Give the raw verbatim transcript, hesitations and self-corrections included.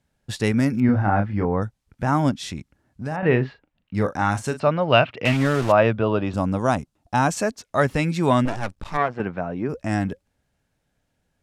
statement, you have your balance sheet. That is your assets on the left and your liabilities on the right. Assets are things you own that have positive value, and